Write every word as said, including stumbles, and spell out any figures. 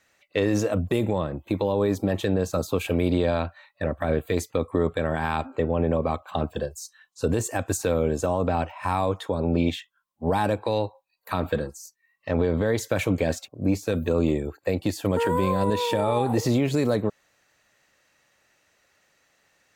is a big one. People always mention this on social media, in our private Facebook group, in our app. They want to know about confidence. So this episode is all about how to unleash radical confidence. And we have a very special guest, Lisa Bilyeu. Thank you so much for being on the show. This is usually like